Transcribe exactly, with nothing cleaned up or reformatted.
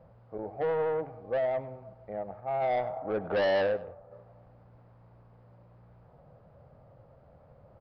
who hold them in high regard